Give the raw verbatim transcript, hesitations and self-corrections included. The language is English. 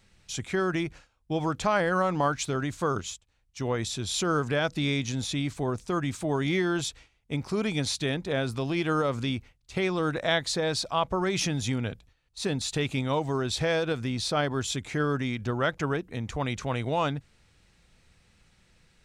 Security will retire on March thirty-first. Joyce has served at the agency for thirty-four years, including a stint as the leader of the Tailored Access Operations Unit. Since taking over as head of the Cybersecurity Directorate in twenty twenty-one,